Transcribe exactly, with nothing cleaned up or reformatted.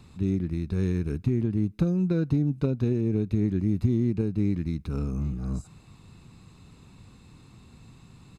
dilly dere dilly tung da dim da dere dilly dere dilly tung.